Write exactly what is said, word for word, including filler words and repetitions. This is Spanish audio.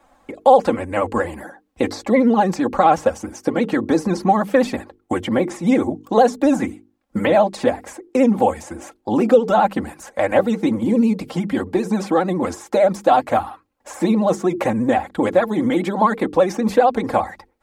The ultimate no-brainer. It streamlines your processes to make your business more efficient, which makes you less busy. Mail checks, invoices, legal documents, and everything you need to keep your business running with Stamps dot com. Seamlessly connect with every major marketplace and shopping cart.